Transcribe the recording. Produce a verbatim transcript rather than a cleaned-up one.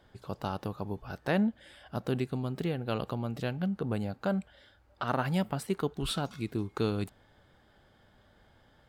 di kota atau kabupaten atau di kementerian. Kalau kementerian kan kebanyakan arahnya pasti ke pusat gitu, ke